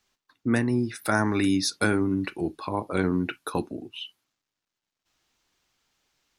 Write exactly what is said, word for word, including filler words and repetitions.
Many families owned or part-owned Cobbles.